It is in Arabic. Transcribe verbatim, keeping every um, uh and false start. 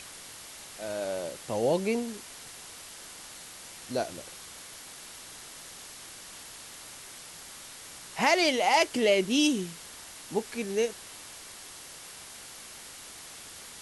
آه طواجن. لا لا. هل الأكلة دي ممكن ن...